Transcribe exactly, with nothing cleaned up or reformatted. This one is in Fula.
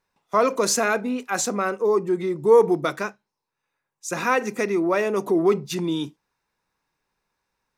holko saabi asaman o jogi goobu baka sahaji kadi wayano ko wojjini